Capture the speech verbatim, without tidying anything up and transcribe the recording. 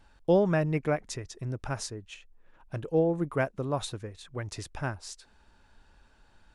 All men neglect it in the passage, and all regret the loss of it when 'tis past.